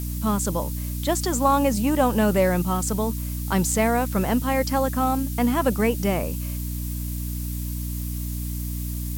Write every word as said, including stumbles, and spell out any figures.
possible, just as long as you don't know they're impossible. I'm Sarah from Empire Telecom, and have a great day.